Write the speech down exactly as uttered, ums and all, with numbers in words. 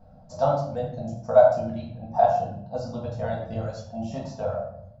Stunt mentioned productivity and passion as a libertarian theorist and shit stirrer.